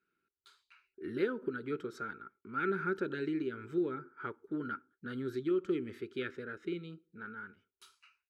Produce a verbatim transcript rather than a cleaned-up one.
Leo kuna joto sana, maana hata dalili ya mvua hakuna na nyuzi joto imefikia thelathini na nane.